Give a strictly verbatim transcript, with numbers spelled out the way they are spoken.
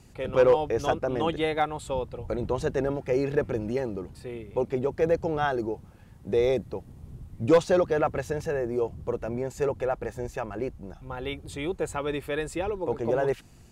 que no, pero, no, no, no llega a nosotros. Pero entonces tenemos que ir reprendiéndolo. Sí. Porque yo quedé con algo de esto. Yo sé lo que es la presencia de Dios, pero también sé lo que es la presencia maligna. Maligna. Sí, usted sabe diferenciarlo. Porque, porque como... yo la